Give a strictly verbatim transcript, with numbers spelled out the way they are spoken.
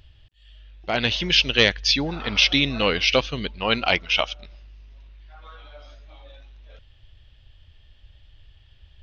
Bei einer chemischen Reaktion entstehen neue Stoffe mit neuen Eigenschaften.